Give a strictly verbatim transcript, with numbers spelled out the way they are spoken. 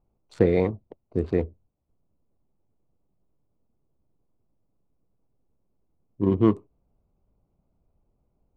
Sí, sí, sí. Ujú.